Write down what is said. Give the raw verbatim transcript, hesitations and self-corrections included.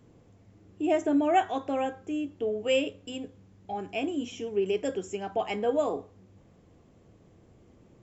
he has the moral authority to weigh in on any issue related to Singapore and the world